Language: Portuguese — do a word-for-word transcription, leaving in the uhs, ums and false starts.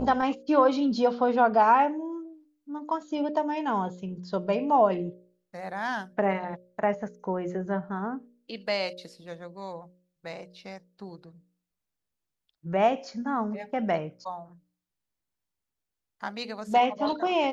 Ainda mais se hoje em dia eu for jogar, eu não, não consigo também não, assim, sou bem mole Será? pra, pra essas coisas, aham. E Bet, você já jogou? Bet é tudo. Bet? Não, o É que é muito bet? bom. Amiga, você Bet eu não coloca. conheço.